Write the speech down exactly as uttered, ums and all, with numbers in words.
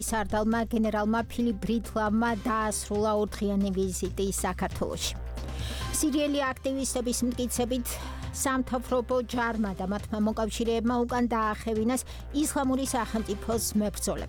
სარდალმა გენერალმა ფილიპ ბრითლავმა დაასრულა ორდღიანი ვიზიტი საქართველოში. სირიელი აქტივისტების მტკიცებით სამთავრობო ჯარმა და მათმა მოკავშირეებმა უკან დაახევინეს ისლამური სახელმწიფოს მებრძოლები.